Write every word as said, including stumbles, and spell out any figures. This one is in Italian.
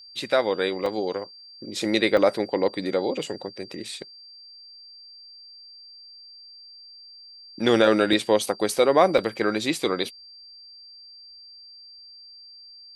città vorrei un lavoro. Quindi se mi regalate un colloquio di lavoro sono contentissimo. Non è una risposta a questa domanda perché non esiste una risposta.